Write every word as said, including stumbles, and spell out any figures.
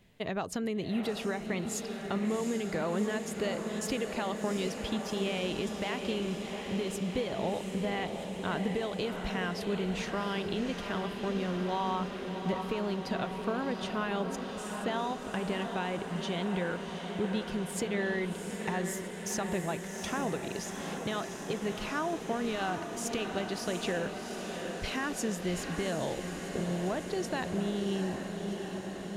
about something that you just referenced a moment ago, and that's that the state of California's P T A is backing this bill that uh, the bill, if passed, would enshrine into California law that failing to affirm a child's self-identified gender would be considered as something like child abuse. Now, if the California state legislature passes this bill, what does that mean